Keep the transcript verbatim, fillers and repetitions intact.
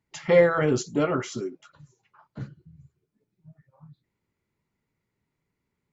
tear his dinner suit.